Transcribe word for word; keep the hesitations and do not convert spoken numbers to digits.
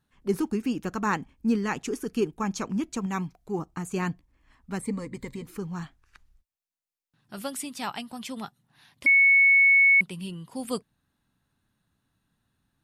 để giúp quý vị và các bạn nhìn lại chuỗi sự kiện quan trọng nhất trong năm của a sê an. Và xin mời biên tập viên Phương Hoa. Vâng, xin chào anh Quang Trung ạ. Tình hình khu vực